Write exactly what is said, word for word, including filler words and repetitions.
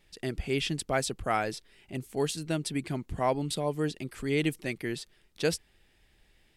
and patients by surprise and forces them to become problem solvers and creative thinkers just